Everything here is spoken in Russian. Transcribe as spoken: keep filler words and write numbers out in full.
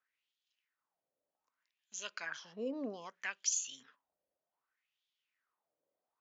Закажи мне такси.